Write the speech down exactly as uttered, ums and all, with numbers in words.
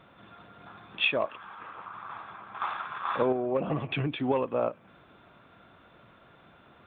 Shot. Oh, and I'm not doing too well at that.